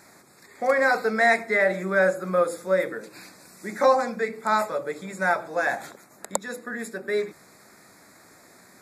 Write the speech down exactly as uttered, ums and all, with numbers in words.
Point out the Mac Daddy who has the most flavor. We call him Big Papa, but he's not black. He just produced a baby.